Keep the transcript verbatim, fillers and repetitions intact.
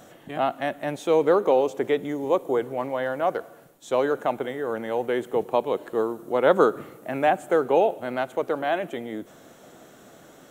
Yeah. Uh, and, and so their goal is to get you liquid one way or another. Sell your company, or in the old days, go public, or whatever. And that's their goal, and that's what they're managing you